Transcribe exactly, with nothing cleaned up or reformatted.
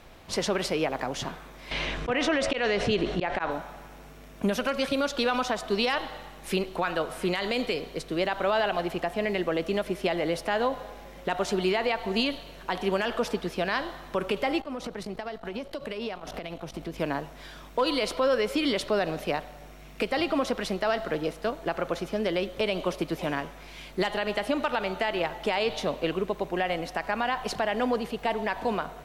se sobreseía la causa. Por eso les quiero decir, y acabo, nosotros dijimos que íbamos a estudiar, cuando finalmente estuviera aprobada la modificación en el Boletín Oficial del Estado, la posibilidad de acudir al Tribunal Constitucional, porque tal y como se presentaba el proyecto creíamos que era inconstitucional. Hoy les puedo decir y les puedo anunciar que tal y como se presentaba el proyecto, la proposición de ley era inconstitucional. La tramitación parlamentaria que ha hecho el Grupo Popular en esta Cámara es para no modificar una coma